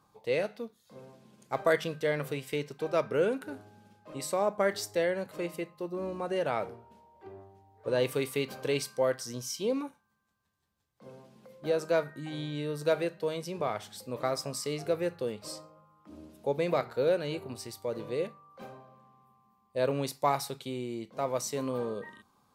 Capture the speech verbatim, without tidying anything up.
teto. A parte interna foi feita toda branca. E só a parte externa que foi feita todo madeirado. Daí foi feito três portas em cima. E, as e os gavetões embaixo. No caso são seis gavetões. Ficou bem bacana aí, como vocês podem ver. Era um espaço que estava sendo